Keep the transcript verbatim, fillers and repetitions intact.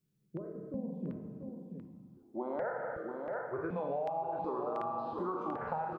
Where? Where? Within the walls or the spiritual context